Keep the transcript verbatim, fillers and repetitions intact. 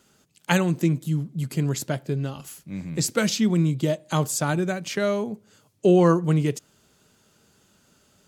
I don't think you you can respect enough, mm-hmm. especially when you get outside of that show or when you get to